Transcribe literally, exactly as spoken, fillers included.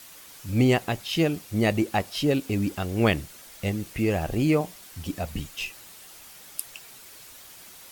Mia achiel nyadi achiel ewi ang'wen en piero ariyo gi abich.